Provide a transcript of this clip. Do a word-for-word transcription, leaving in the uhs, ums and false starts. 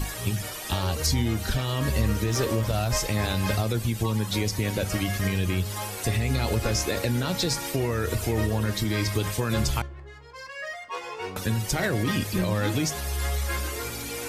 uh, to come and visit with us and other people in the G S P N dot T V community to hang out with us, and not just for, for one or two days, but for an entire, an entire week, or at least